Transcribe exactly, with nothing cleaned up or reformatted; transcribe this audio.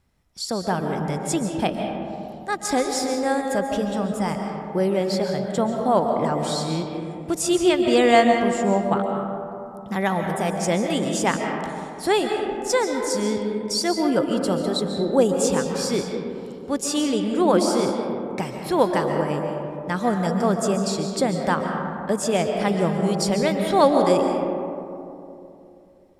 受到人的敬佩。那诚实呢，则偏重在为人是很忠厚老实，不欺骗别人，不说谎。那让我们再整理一下，所以正直似乎有一种就是不畏强势，不欺凌弱势，敢作敢为，然后能够坚持正道，而且他勇于承认错误的